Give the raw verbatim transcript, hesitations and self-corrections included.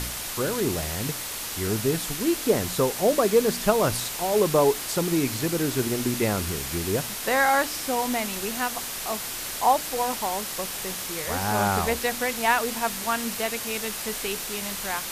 Prairieland here this weekend. So, oh my goodness, tell us all about some of the exhibitors that are going to be down here, Julia. There are so many. We have a all four halls booked this year. Wow. So it's a bit different. Yeah, we have one dedicated to safety and interaction.